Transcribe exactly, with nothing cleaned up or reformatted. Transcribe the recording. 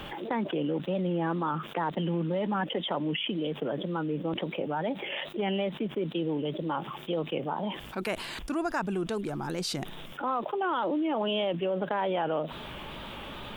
စန့်ကျင်လို့ဘယ်နေရာမှာဒါဘယ်လိုလွဲမှားချွတ်ချော်မှုရှိလဲဆိုတော့ကျွန်မမေးခွန်းထုတ်ခဲ့ပါတယ်ပြန်လဲစစ်စစ်ပေးဖို့လည်းကျွန်မပြောခဲ့ပါတယ်ဟုတ်ကဲ့သူတို့ဘက်ကဘယ်လိုတုံ့ပြန်ပါလဲရှင်အော်ခုနကဦးမြတ်ဝင်းရဲ့ပြောစကားအရတော့